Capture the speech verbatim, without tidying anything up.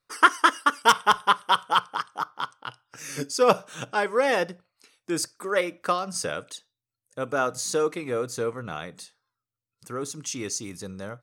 So I read this great concept about soaking oats overnight. Throw some chia seeds in there.